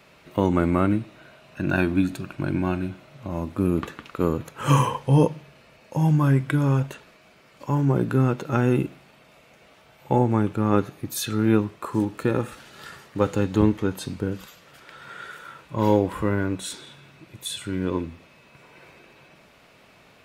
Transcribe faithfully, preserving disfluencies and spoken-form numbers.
all my money, and I withdrew my money. Oh, good, good. Oh, oh my god, oh my god, I, oh my god, it's a real cool calf, but I don't place a bet. Oh friends, it's real